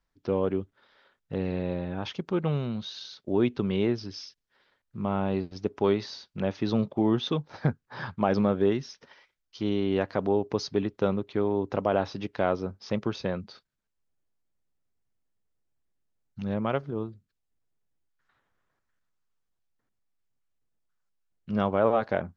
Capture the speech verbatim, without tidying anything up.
escritório, é, acho que por uns oito meses, mas depois, né, fiz um curso, mais uma vez, que acabou possibilitando que eu trabalhasse de casa cem por cento. É maravilhoso. Não, vai lá, cara.